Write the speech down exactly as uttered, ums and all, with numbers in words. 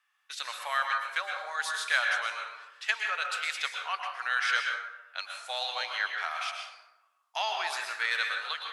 On a farm in Fillmore, Saskatchewan, Tim got a taste of entrepreneurship and following your passion. Always innovative and looking